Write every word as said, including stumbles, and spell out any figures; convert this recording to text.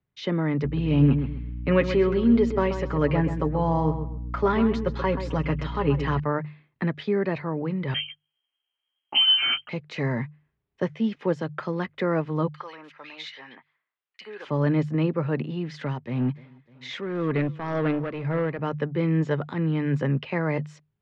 shimmer into being, in which he leaned his bicycle against the wall, climbed the pipes like a toddy tapper, and appeared at her window. Picture. The thief was a collector of local information, dutiful in his neighborhood eavesdropping, shrewd in following what he heard about the bins of onions and carrots,